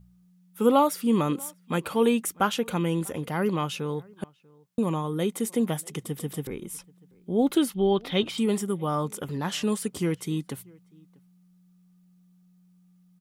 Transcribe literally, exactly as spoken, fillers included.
For the last few months, my colleagues Basha Cummings and Gary Marshall have been working on our latest investigative series. Walter's War takes you into the worlds of national security, defense,